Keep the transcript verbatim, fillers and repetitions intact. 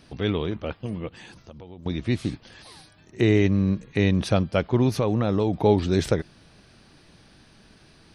pelo, ¿eh? Tampoco es muy difícil. En, en Santa Cruz a una low cost de esta